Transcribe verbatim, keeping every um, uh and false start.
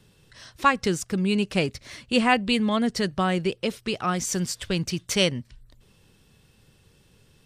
Fighters communicate. He had been monitored by the F B I since twenty ten.